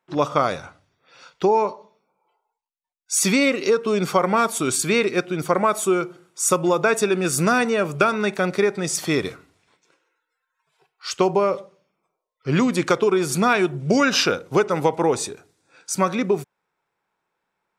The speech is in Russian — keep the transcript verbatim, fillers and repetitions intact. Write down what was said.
плохая, то сверь эту информацию, сверь эту информацию с обладателями знания в данной конкретной сфере, чтобы люди, которые знают больше в этом вопросе, смогли бы